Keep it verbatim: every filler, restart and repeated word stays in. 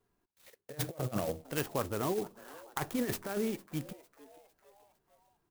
Tres quarts de nou. Tres quarts de nou. A quin estadi i qui...